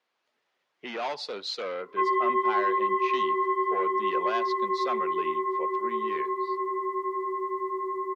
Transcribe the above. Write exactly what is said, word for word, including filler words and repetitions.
He also served as umpire-in-chief for the Alaskan Summer League for three years.